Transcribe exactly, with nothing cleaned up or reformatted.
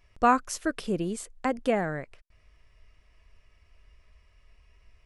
Box for Kitties at Garrick.